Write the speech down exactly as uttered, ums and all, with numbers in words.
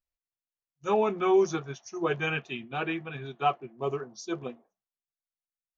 No one knows of his true identity, not even his adopted mother and siblings.